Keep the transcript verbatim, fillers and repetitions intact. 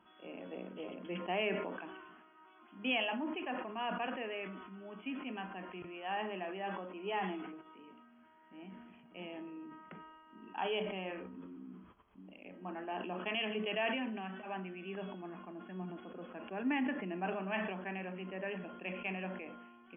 eh, de, de, de esta época. Bien, la música formaba parte de muchísimas actividades de la vida cotidiana, inclusive, ¿sí? Eh, hay este, eh, bueno, la, los géneros literarios no estaban divididos como los conocemos nosotros actualmente. Sin embargo, nuestros géneros literarios, los tres géneros que, que